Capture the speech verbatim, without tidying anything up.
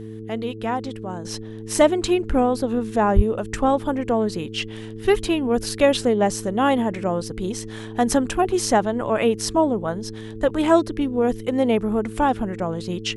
And egad it was, seventeen pearls of a value of twelve hundred dollars each, fifteen worth scarcely less than nine hundred dollars apiece, and some twenty-seven or eight smaller ones that we held to be worth in the neighborhood of five hundred dollars each,